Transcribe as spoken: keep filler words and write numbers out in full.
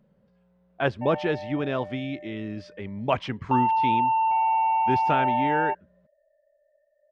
As much as U N L V is a much improved team this time of year,